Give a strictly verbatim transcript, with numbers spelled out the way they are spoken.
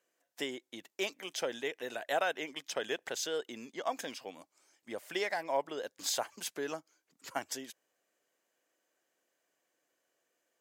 det et enkelt toilet, eller er der et enkelt toilet placeret inde i omklædningsrummet? Vi har flere gange oplevet, at den samme spiller, parentes,